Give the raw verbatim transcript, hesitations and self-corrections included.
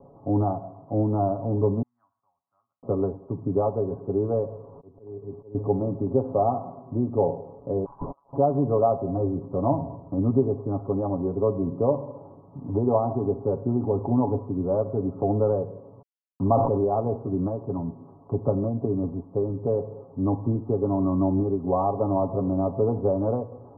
una, una, un dominio per le stupidate che scrive e per, e per i commenti che fa. Dico, eh, casi drogati ma esistono, è inutile che ci nascondiamo dietro il dito. Vedo anche che c'è più di qualcuno che si diverte a diffondere materiale su di me che, non, che è talmente inesistente, notizie che non, non, non mi riguardano, altre menate del genere.